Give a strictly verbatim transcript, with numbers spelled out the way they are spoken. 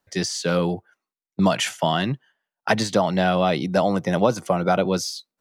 is so much fun. I just don't know. I, the only thing that wasn't fun about it was